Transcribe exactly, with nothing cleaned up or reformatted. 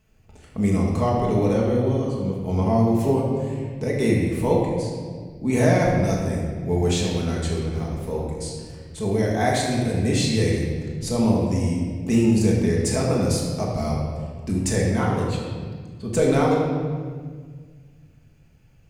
I mean, on the carpet or whatever it was, on the, on the hardwood floor, that gave you focus. We have nothing where we're showing our children how to focus. So we're actually initiating some of the things that they're telling us about through technology. So technology,